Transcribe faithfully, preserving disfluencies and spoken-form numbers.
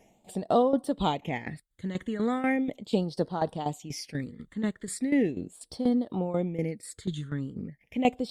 It's an ode to podcast. Connect the alarm, change the podcast you stream. Connect the snooze, ten more minutes to dream. Connect the